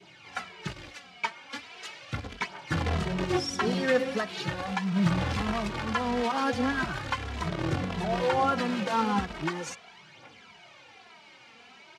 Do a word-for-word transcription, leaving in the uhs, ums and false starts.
See reflection of the water, more than darkness.